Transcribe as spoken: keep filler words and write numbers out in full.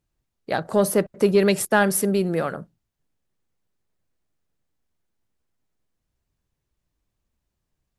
Ya konsepte girmek ister misin bilmiyorum.